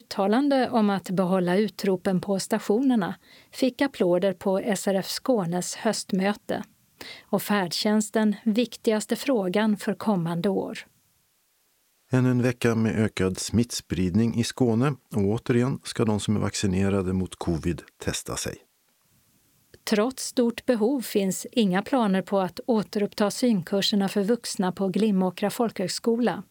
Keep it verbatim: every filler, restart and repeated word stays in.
uttalande om att behålla utropen på stationerna fick applåder på S R F Skånes höstmöte och färdtjänsten viktigaste frågan för kommande år. Ännu en vecka med ökad smittspridning i Skåne och återigen ska de som är vaccinerade mot covid testa sig. Trots stort behov finns inga planer på att återuppta synkurserna för vuxna på Glimåkra folkhögskola.